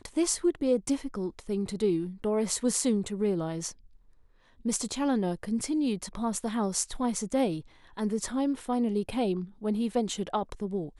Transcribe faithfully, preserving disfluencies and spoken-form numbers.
This would be a difficult thing to do, Doris was soon to realise. Mister Challoner continued to pass the house twice a day, and the time finally came when he ventured up the walk.